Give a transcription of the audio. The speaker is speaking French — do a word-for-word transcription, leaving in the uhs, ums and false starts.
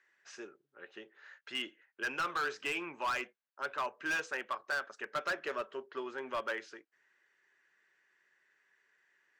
Facile, OK? Puis le numbers game va être encore plus important parce que peut-être que votre taux de closing va baisser.